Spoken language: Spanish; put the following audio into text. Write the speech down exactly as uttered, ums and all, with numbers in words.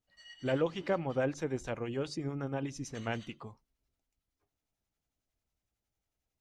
La lógica modal se desarrolló sin un análisis semántico.